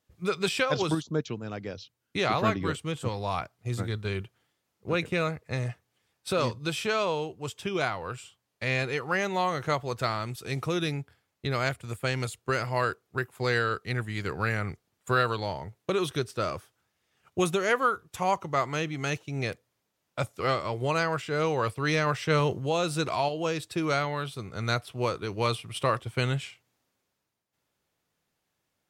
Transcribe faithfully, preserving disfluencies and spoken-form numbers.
The, the show That's was Bruce Mitchell, then I guess. Yeah, I like Bruce Mitchell a lot. He's right. a good dude. Wade okay. Keller, eh. So yeah. the show was two hours, and it ran long a couple of times, including, you know, after the famous Bret Hart, Ric Flair interview that ran forever long, but it was good stuff. Was there ever talk about maybe making it a, th- a one hour show or a three hour show? Was it always two hours and, and that's what it was from start to finish?